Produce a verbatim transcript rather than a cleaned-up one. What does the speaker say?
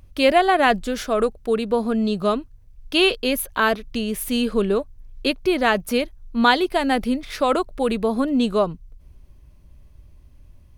কেরালা রাজ্য সড়ক পরিবহন নিগম কেএসআরটিসি হল একটি রাজ্যের মালিকানাধীন সড়ক পরিবহন নিগম।